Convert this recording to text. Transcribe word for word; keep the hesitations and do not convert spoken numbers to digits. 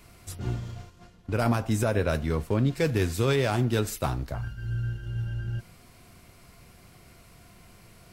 Dramatizare radiofonică de Zoe Angel Stanca.